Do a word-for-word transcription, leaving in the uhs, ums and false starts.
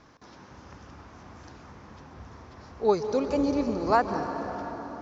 Ой, только не ревнуй, ладно?